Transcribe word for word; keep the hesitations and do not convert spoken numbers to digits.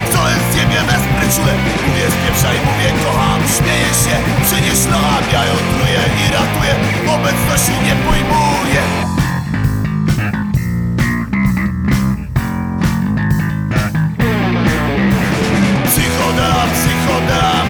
Co jest z ciebie wesprę czule? Mówię spieprzaj, mówię kocham, śmieję się, przynieś locham, ja ją truję i ratuję, obecności nie pojmuję. Psychodela, psychodela,